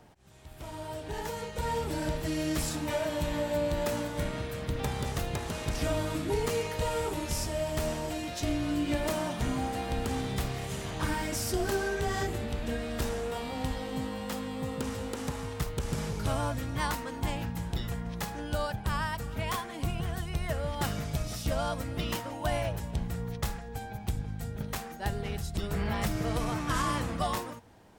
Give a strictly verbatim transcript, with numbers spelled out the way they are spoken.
That leads to life. Oh, I'm gonna